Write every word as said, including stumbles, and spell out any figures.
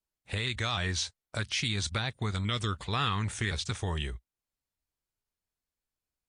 Hey guys, Achi is back with another clown fiesta for you.